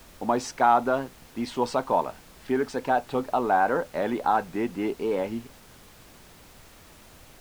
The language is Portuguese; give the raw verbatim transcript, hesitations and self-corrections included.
uma escada de sua sacola. Felix the cat took a ladder, L A D D E R